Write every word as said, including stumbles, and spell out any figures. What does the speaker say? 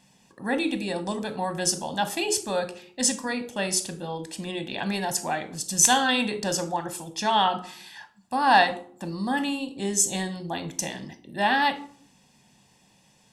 ready to be a little bit more visible. Now, Facebook is a great place to build community. I mean, that's why it was designed. It does a wonderful job. But the money is in LinkedIn. That